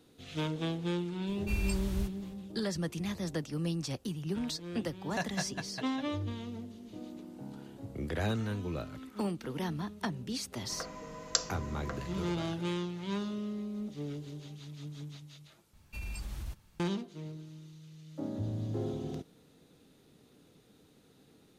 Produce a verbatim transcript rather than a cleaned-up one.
Les matinades de diumenge i dilluns de quatre a sis. Gran Angular. Un programa amb vistes. Amb Magda Llorda.